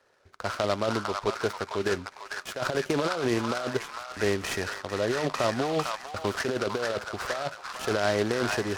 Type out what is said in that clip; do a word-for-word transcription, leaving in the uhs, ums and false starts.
ככה למדנו בפודקאסט הקודם. שני החלקים הללו נלמד בהמשך, אבל היום כאמור אנחנו נתחיל לדבר על התקופה של ההיעלם של